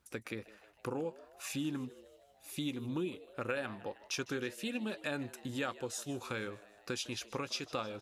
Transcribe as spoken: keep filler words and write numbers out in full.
таки про фільм, фільми Рембо. Чотири фільми, and я послухаю, точніше прочитаю